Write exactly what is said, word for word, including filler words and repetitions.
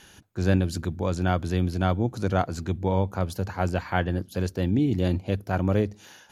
كزنب زقبو زناب زي مزنابو كزراء زقبو كابستة حازة حادة نبسلستة مليون هكتار مريت